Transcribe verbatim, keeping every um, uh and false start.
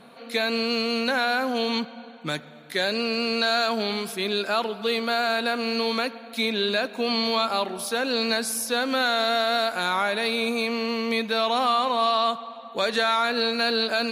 مكناهم مكناهم في الأرض ما لم نمكن لكم وأرسلنا السماء عليهم مدرارا وجعلنا الأنهار